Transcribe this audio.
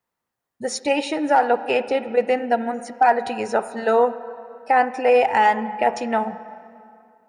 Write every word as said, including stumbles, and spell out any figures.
The stations are located within the municipalities of Loup, Cantlay and Gatineau.